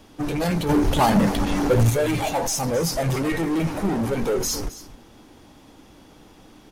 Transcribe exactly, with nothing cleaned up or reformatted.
Continental climate, with very hot summers and relatively cool winters.